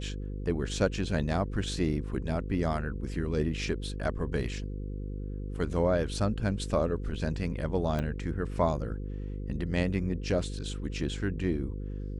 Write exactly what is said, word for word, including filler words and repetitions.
which they were such as I now perceive would not be honored with your ladyship's approbation. For though I have sometimes thought of presenting Evelina to her father, and demanding the justice which is her due,